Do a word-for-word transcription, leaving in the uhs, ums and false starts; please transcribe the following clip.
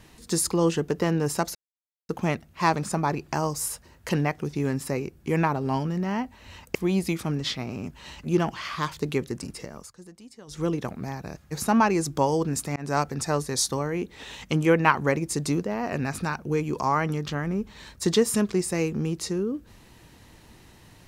disclosure, but then the subsequent having somebody else connect with you and say, you're not alone in that, it frees you from the shame. You don't have to give the details, because the details really don't matter. If somebody is bold and stands up and tells their story, and you're not ready to do that, and that's not where you are in your journey, to just simply say, me too,